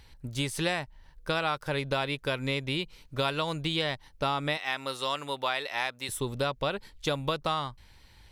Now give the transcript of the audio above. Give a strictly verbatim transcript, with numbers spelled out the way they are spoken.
जिसलै घरा खरीदारी करने दी गल्ल होंदी ऐ तां में ऐमज़ान मोबाइल ऐप दी सुविधा पर चंभत आं।